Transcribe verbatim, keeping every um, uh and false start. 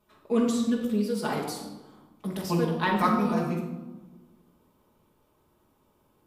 Und eine Prise Salz. Und das und wird einfach nur...